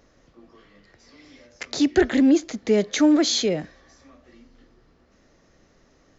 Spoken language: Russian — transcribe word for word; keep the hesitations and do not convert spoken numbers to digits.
какие программисты ты о чем вообще